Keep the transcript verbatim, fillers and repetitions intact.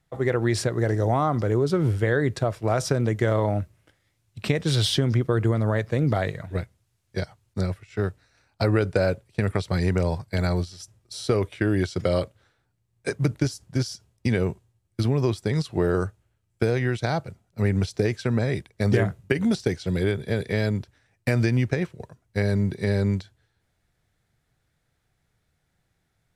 we got to reset, we got to go on. But it was a very tough lesson to go, you can't just assume people are doing the right thing by you. Right. Yeah, no, for sure. I read that, came across my email, and I was just so curious about it. But this, this, you know, is one of those things where failures happen. I mean, mistakes are made, and yeah. big mistakes are made, and, and, and then you pay for them. And, and